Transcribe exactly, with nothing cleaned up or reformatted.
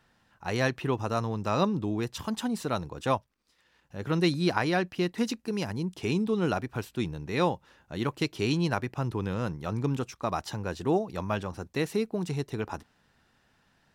아이알피로 받아놓은 다음 노후에 천천히 쓰라는 거죠. 그런데 이 아이알피의 퇴직금이 아닌 개인 돈을 납입할 수도 있는데요. 이렇게 개인이 납입한 돈은 연금저축과 마찬가지로 연말정산 때 세액공제 혜택을 받